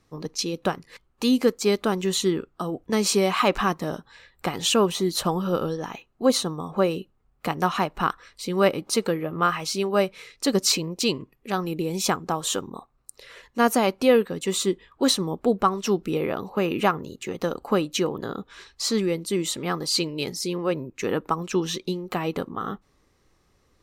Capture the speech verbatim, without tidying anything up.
同的阶段。第一个阶段就是呃，那些害怕的感受是从何而来，为什么会感到害怕，是因为诶这个人吗？还是因为这个情境让你联想到什么？那再来第二个就是为什么不帮助别人会让你觉得愧疚呢？是源自于什么样的信念？是因为你觉得帮助是应该的吗？